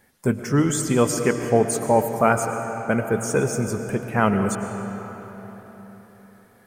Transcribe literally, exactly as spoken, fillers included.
The Drew Steel Skip Holtz Golf Classic benefits citizens of Pitt County, Wisconsin.